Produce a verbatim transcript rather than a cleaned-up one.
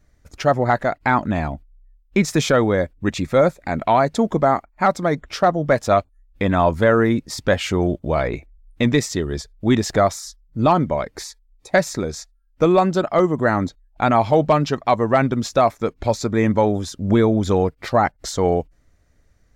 Travel Hacker out now. It's the show where Richie Firth and I talk about how to make travel better in our very special way. In this series, we discuss Lime bikes, Teslas, the London Overground, and a whole bunch of other random stuff that possibly involves wheels or tracks or